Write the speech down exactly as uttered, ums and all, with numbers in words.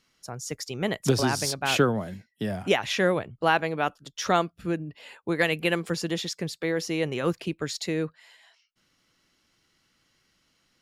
It's on sixty minutes, this blabbing is about Sherwin. Yeah. Yeah. Sherwin blabbing about the Trump and we're going to get him for seditious conspiracy and the Oath Keepers too.